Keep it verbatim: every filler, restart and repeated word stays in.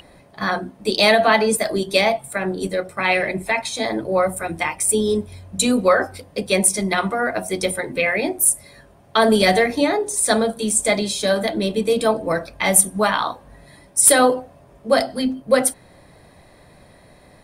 Um, the antibodies that we get from either prior infection or from vaccine do work against a number of the different variants. On the other hand, some of these studies show that maybe they don't work as well. So what we what's